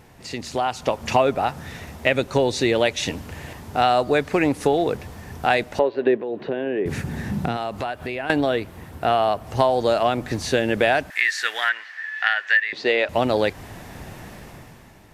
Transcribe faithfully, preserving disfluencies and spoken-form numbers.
Since last October, ever calls the election. Uh, we're putting forward a positive alternative, uh, but the only uh, poll that I'm concerned about is the one uh, that is there on election.